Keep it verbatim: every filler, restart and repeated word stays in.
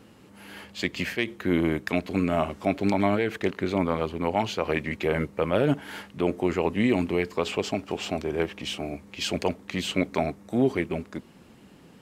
Ce qui fait que quand on, a, quand on en enlève quelques-uns dans la zone orange, ça réduit quand même pas mal. Donc aujourd'hui, on doit être à soixante pour cent d'élèves qui sont, qui, sont en, qui sont en cours et donc